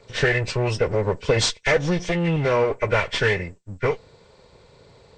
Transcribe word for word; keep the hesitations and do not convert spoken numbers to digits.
Trading tools that will replace everything you know about trading. Built